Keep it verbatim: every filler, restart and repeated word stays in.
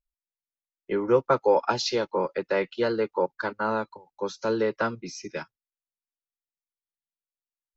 Europako, Asiako eta ekialdeko Kanadako kostaldeetan bizi da.